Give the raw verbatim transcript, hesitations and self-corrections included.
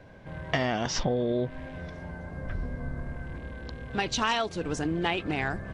Asshole. My childhood was a nightmare.